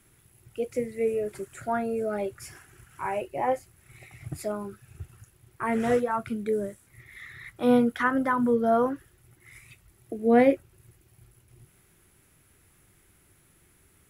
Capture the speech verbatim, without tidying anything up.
get this video to twenty likes. Alright guys, so I know y'all can do it. And comment down below what